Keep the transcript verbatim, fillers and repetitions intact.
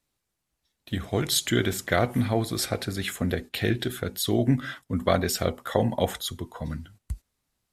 Die Holztür des Gartenhauses hatte sich von der Kälte verzogen und war deshalb kaum aufzubekommen.